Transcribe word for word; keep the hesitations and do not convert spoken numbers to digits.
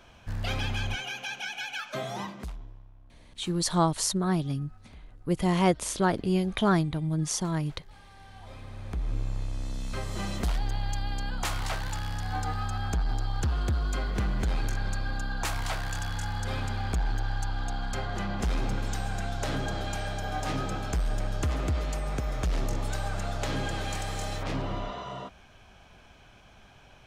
She was half smiling, with her head slightly inclined on one side.